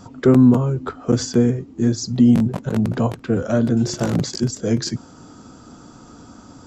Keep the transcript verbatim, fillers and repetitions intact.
Doctor Mark Hussey is Dean and Doctor Alan Sams is the Executive.